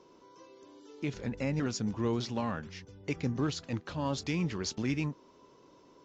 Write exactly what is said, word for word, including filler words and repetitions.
If an aneurysm grows large, it can burst and cause dangerous bleeding.